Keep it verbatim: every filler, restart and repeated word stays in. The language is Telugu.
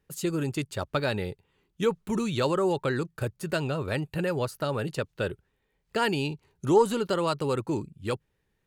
సమస్య గురించి చెప్పగానే, ఎప్పుడూ ఎవరో ఒకళ్ళు ఖచ్చితంగా వెంటనే వస్తామని చెప్తారు, కానీ రోజుల తరువాత వరకు ఎప్పుడూ